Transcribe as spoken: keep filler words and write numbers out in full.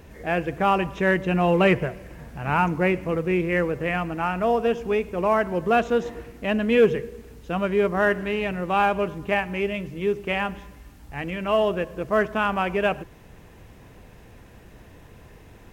as the college church in Olathe. And I'm grateful to be here with him. And I know this week the Lord will bless us in the music. Some of you have heard me in revivals and camp meetings and youth camps, and you know that the first time I get up